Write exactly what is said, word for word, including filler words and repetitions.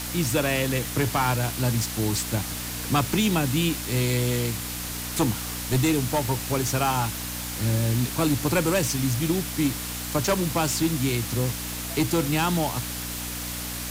Israele prepara la risposta. Ma prima di eh, insomma, vedere un po' quale sarà, eh, quali potrebbero essere gli sviluppi, facciamo un passo indietro e torniamo a